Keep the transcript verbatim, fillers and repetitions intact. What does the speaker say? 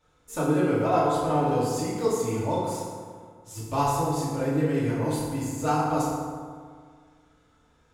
sa budeme veľa rozprávať o Seattle Seahawks. S Basom si prejdeme ich rozpis zápas